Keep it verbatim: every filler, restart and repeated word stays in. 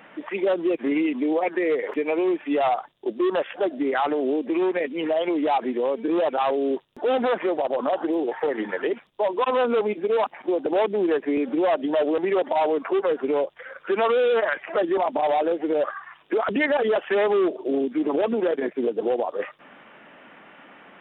စီကံချက်တွေလိုအပ်တဲ့ကျွန်တော်တို့စီကဥပဒေစက်တွေအားလုံးကိုသူတို့နဲ့ညှိနှိုင်းလို့ရပြီးတော့သူတို့ကဒါကို conference လုပ်ပါပေါ့နော်သူတို့ကိုဖွဲ့နေတယ်လေ conference လုပ်ပြီးသူတို့ကသဘောတူတယ်ဆိုရင်သူတို့ကဒီမှာဝင်ပြီးတော့ပါဝင်ထိုးမယ်ဆိုတော့ကျွန်တော်တို့ရဲ့စက်ကြီးမှာပါပါလဲဆိုတော့အပြစ်ကရဆဲဖို့ဟိုသူသဘောတူလိုက်တယ်ဆိုတဲ့သဘောပါပဲ